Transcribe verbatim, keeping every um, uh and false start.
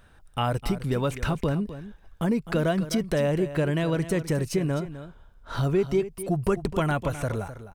आर्थिक व्यवस्थापन आणि करांची तयारी करण्यावरच्या चर्चेनं हवेत एक कुबटपणा पसरला.